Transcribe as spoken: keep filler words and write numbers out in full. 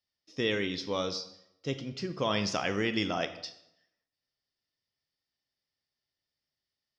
theories was taking two coins that I really liked,